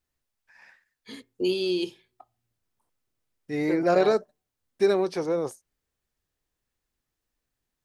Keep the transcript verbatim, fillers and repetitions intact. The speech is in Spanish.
Sí, Y la total. verdad, tiene muchas ganas.